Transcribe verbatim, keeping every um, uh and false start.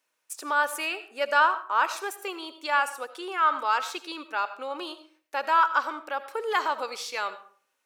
मासे यदा आश्वस्तिनीत्या स्वकीयां वार्षिकीं प्राप्नोमि तदा अहं प्रफुल्लः भविष्यामि।